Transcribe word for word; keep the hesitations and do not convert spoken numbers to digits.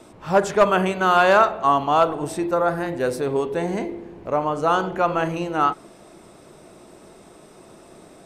हज का महीना आया, आमाल उसी तरह हैं जैसे होते हैं। रमज़ान का महीना